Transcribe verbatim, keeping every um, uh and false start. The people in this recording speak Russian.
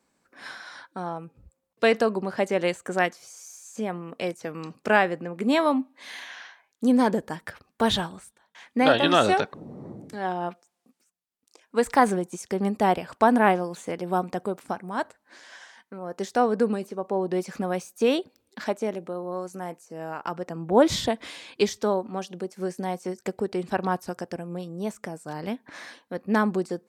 А, По итогу мы хотели сказать всем этим праведным гневом: не надо так, пожалуйста. На Да, не этом надо все. так. Высказывайтесь в комментариях, понравился ли вам такой формат. Вот, и что вы думаете по поводу этих новостей? Хотели бы вы узнать э, об этом больше? И что, может быть, вы знаете какую-то информацию, о которой мы не сказали? Вот нам будет